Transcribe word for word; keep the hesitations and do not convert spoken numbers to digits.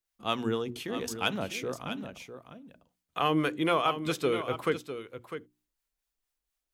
I'm really curious. I'm, really I'm not curious. sure. I'm, I'm not sure I know. Um, you know, um, just a, you know, a quick, just a, a quick.